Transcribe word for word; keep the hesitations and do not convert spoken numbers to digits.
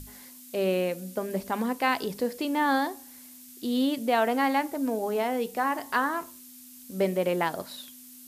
eh, donde estamos acá y estoy obstinada y de ahora en adelante me voy a dedicar a vender helados.